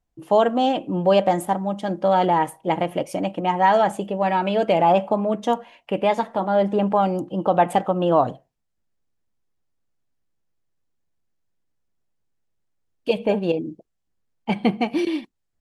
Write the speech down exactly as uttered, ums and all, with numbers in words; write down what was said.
informe, voy a pensar mucho en todas las, las reflexiones que me has dado, así que bueno, amigo, te agradezco mucho que te hayas tomado el tiempo en, en conversar conmigo hoy. Que estés bien.